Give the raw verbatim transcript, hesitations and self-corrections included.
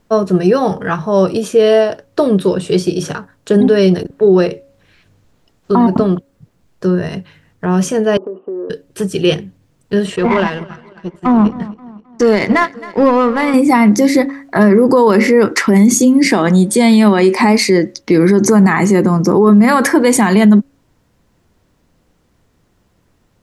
哦，怎么用，然后一些动作学习一下，针嗯，对哪个部位做那个哦，动作。对，然后现在就是自己练，就是学过来了嘛，就可以自己练。嗯，对，那我我问一下，就是呃，如果我是纯新手，你建议我一开始，比如说做哪些动作？我没有特别想练的